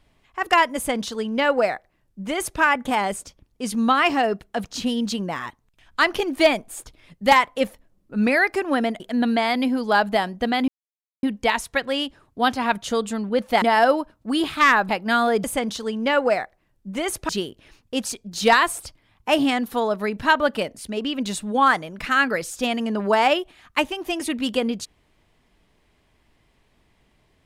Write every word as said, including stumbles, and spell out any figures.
have gotten essentially nowhere. This podcast is my hope of changing that. I'm convinced that if American women and the men who love them, the men who desperately want to have children with them, know we have technology essentially nowhere. This it's just a handful of Republicans, maybe even just one in Congress standing in the way, I think things would begin to